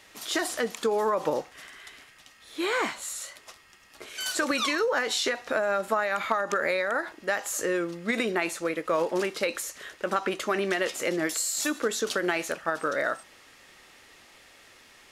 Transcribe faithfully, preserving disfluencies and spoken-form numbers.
Just adorable. Yes. So we do uh, ship uh, via Harbour Air. That's a really nice way to go. Only takes the puppy twenty minutes, and they're super, super nice at Harbour Air.